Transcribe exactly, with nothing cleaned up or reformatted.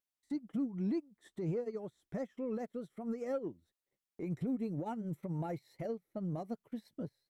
include links to hear your special letters from the elves, including one from myself and Mother Christmas.